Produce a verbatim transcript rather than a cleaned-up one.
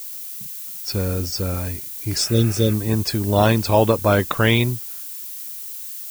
It says uh, he slings them into lines hauled up by a crane.